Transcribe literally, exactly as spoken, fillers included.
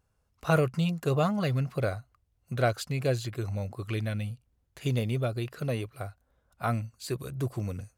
भारतनि गोबां लाइमोनफोरा ड्राग्सनि गाज्रि गोहोमाव गोग्लैनानै थैनायनि बागै खोनायोब्ला आं जोबोद दुखु मोनो।